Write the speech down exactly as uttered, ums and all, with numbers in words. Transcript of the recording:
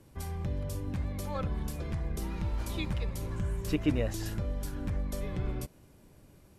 Pork. Chicken, yes. Chicken, yes.